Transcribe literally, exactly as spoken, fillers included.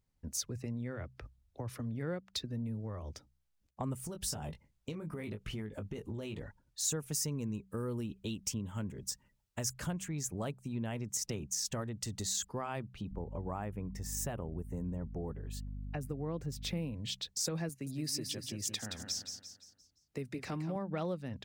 It's within Europe, or from Europe to the New World. On the flip side, Immigrate appeared a bit later, surfacing in the early eighteen hundreds, as countries like the United States started to describe people arriving to settle within their borders. As the world has changed, so has the usage of these terms. They've become more relevant